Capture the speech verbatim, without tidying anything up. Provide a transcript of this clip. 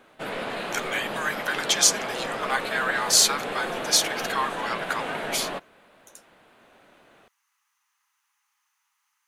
The neighbouring villages in the Humanak area are served by the district cargo helicopters.